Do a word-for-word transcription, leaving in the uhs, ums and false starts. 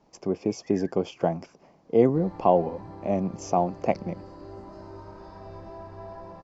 with his physical strength, aerial power, and sound technique.